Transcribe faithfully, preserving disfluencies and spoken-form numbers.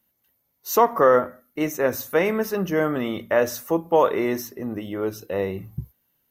Soccer is as famous in Germany as football is in the U S A.